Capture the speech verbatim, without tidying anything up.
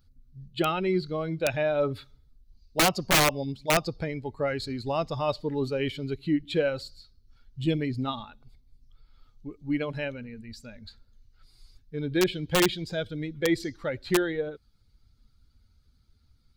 Johnny's going to have lots of problems, lots of painful crises, lots of hospitalizations, acute chests. Jimmy's not. We don't have any of these things. In addition, patients have to meet basic criteria.